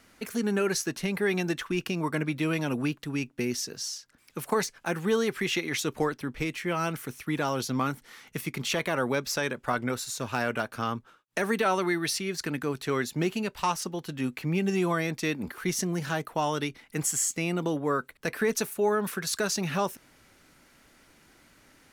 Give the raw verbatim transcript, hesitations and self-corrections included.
Likely to notice the tinkering and the tweaking we're going to be doing on a week-to-week basis. Of course, I'd really appreciate your support through Patreon for three dollars a month. If you can check out our website at prognosis ohio dot com. Every dollar we receive is going to go towards making it possible to do community-oriented, increasingly high-quality, and sustainable work that creates a forum for discussing health